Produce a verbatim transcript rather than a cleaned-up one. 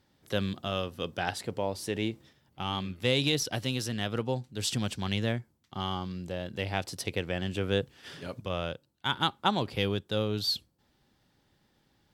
them of a basketball city. Um, Vegas, I think, is inevitable. There's too much money there um, that they have to take advantage of it. Yep. But I, I, I'm okay with those.